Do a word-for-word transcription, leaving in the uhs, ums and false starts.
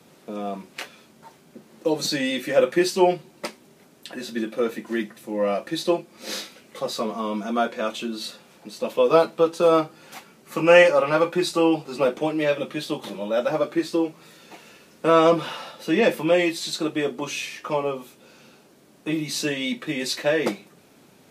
Um, obviously, if you had a pistol, this would be the perfect rig for a pistol, plus some um, ammo pouches and stuff like that. But uh, for me, I don't have a pistol. There's no point in me having a pistol because I'm not allowed to have a pistol. Um, so yeah, for me, it's just going to be a Bush kind of E D C P S K